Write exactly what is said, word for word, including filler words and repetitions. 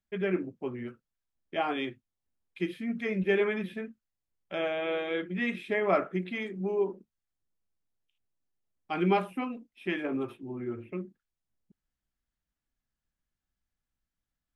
ederim bu konuyu. Yani kesinlikle incelemelisin. Ee, bir de şey var. Peki bu animasyon şeyleri nasıl buluyorsun?